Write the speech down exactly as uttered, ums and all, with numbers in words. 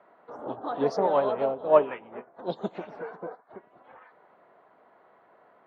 耶穌愛你啊，愛你嘅。